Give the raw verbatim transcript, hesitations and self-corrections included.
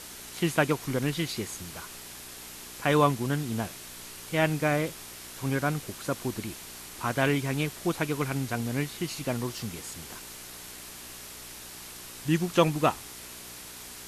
실사격 훈련을 실시했습니다. 타이완군은 이날 해안가의 격렬한 곡사포들이 바다를 향해 포사격을 하는 장면을 실시간으로 중계했습니다. 미국 정부가